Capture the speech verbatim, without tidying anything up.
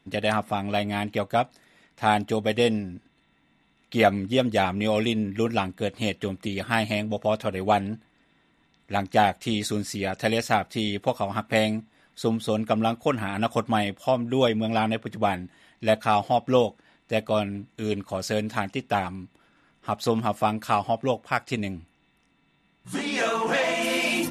จะได้รับฟังรายงานเกี่ยวกับทานโจไบเดนเกี่ยมเยี่ยมยามนิวออร์ลีนส์รุนหลังเกิดเหตุโจมตีร้ายแรงบ่พอเท่าใดวันหลังจากที่สูญเสียทะเลสาบที่พวกเขาฮักแพงสมสนกำลังค้นหาอนาคตใหม่พร้อมด้วยเมืองลาวในปัจจุบันและข่าวรอบโลกแต่ก่อนอื่นขอเชิญท่านติดตามรับชมรับฟังข่าวรอบโลกภาคที่หนึ่ง วี โอ เอ